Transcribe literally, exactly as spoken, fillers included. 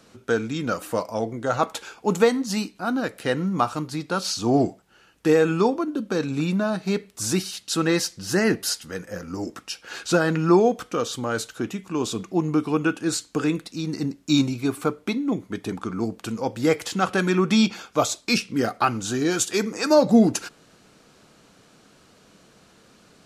Berliner vor Augen gehabt, und wenn Sie anerkennen, machen Sie das so. Der lobende Berliner hebt sich zunächst selbst, wenn er lobt. Sein Lob, das meist kritiklos und unbegründet ist, bringt ihn in innige Verbindung mit dem gelobten Objekt nach der Melodie: Was ich mir ansehe, ist eben immer gut.